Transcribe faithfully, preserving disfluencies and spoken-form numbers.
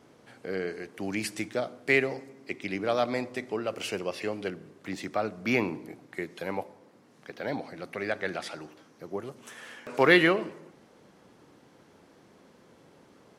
eh, turística, pero equilibradamente con la preservación del principal bien que tenemos, que tenemos en la actualidad, que es la salud. ¿De acuerdo? Por ello,